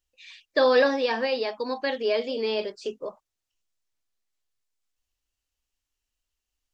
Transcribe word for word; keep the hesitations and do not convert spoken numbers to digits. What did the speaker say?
Todos los días veía cómo perdía el dinero, chicos.